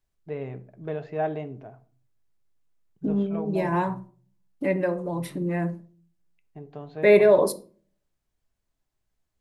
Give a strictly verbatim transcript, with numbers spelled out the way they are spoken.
de velocidad lenta, los slow Mm, motion. ya, el low motion, ya. Entonces, pues, Pero,